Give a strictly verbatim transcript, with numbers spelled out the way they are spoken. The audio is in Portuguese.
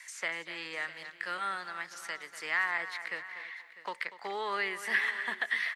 série americana, mais de série asiática, qualquer coisa.